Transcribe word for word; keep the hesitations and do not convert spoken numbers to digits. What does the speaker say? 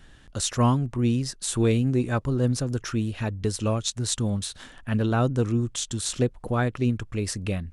A strong breeze swaying the upper limbs of the tree had dislodged the stones and allowed the roots to slip quietly into place again.